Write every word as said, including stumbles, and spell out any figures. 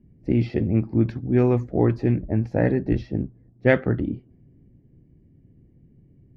Station includes Wheel of Fortune and side edition Jeopardy!